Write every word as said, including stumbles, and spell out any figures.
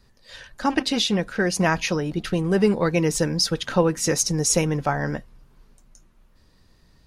Competition occurs naturally between living organisms which coexist in the same environment.